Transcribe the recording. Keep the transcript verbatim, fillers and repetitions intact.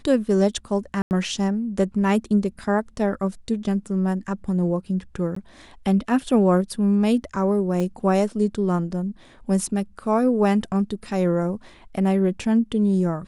to a village called Amersham that night in the character of two gentlemen upon a walking tour, and afterwards we made our way quietly to London, whence McCoy went on to Cairo, and I returned to New York.